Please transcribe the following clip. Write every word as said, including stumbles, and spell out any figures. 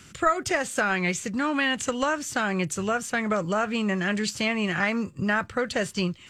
protest song. I said, no, man, it's a love song. It's a love song about loving and understanding. I'm not protesting.